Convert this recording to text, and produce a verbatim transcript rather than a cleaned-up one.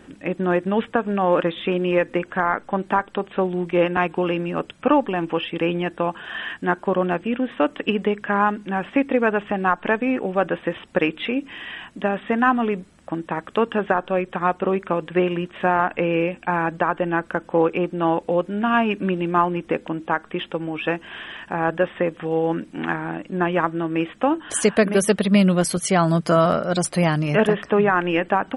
едно едноставно решение дека контактот со луѓе е најголемиот проблем во ширењето на коронавирусот и дека се треба да се направи ова да се спречи, да се намали контактот, затоа и таа бројка од две лица е а, дадена како едно од најминималните контакти што може а, да се во а, на јавно место. Сепак Ме... да се применува социјалното растојание. Растојание, да.